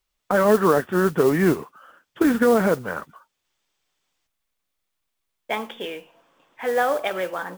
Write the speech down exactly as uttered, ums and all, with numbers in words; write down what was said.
I R Director Do Yu. Please go ahead, ma'am. Thank you. Hello, everyone.